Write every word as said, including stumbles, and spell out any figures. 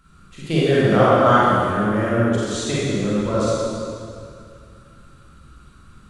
She came in without knocking, and her manner was distinctly unpleasant.